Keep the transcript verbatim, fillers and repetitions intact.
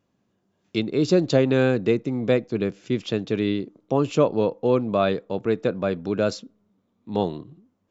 In ancient China, dating back to the fifth century, pawnshops were owned by operated by Buddhist monk